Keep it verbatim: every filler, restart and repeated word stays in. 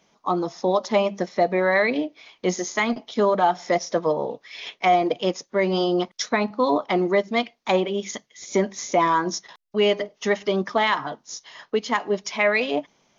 on the fourteenth of February is the Saint Kilda Festival, and it's bringing tranquil and rhythmic eighties synth sounds with Drifting Clouds. We chat with Terry